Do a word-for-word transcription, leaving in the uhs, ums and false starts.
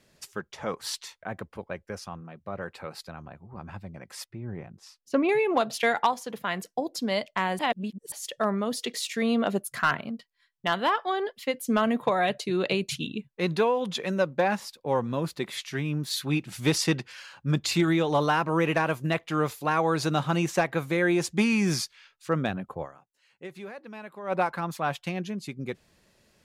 for toast. I could put like this on my butter toast and I'm like, ooh, I'm having an experience. So Merriam-Webster also defines ultimate as the best or most extreme of its kind. Now that one fits Manukora to a T. Indulge in the best or most extreme sweet viscid material elaborated out of nectar of flowers and the honey sac of various bees from Manukora. If you head to manukora.com slash tangents, you can get